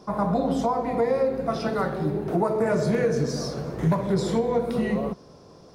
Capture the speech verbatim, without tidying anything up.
Tá bom, sobe, vai chegar aqui. Ou até às vezes, uma pessoa que